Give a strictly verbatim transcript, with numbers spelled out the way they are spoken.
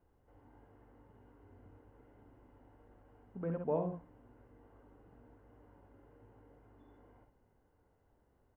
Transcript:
Bên nó bó